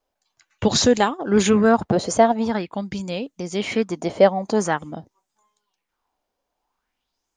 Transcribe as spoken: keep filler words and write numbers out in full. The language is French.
Pour cela, le joueur peut se servir et combiner les effets des différentes armes.